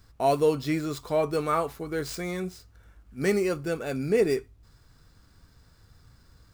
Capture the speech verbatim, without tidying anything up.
Although Jesus called them out for their sins, many of them admitted